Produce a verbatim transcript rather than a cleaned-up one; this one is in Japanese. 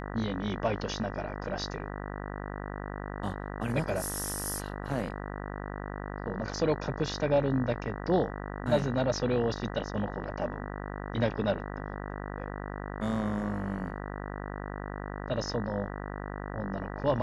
家にバイトしながら暮らしてる。あ、あれだから、はい。そう、なんかそれを隠したがるんだけど、はい、なぜならそれを知ったらその子が多分いなくなるって思ってるので。うーん。ただその女の子は